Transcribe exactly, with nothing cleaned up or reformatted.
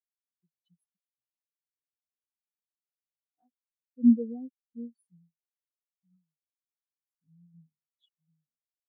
from the right person. Oh, so much more.